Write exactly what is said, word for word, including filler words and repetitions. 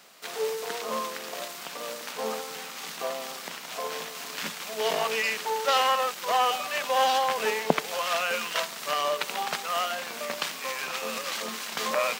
Sunday morning while the sun shines near, and